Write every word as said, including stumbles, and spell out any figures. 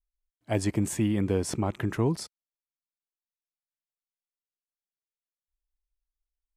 as you can see in the smart controls.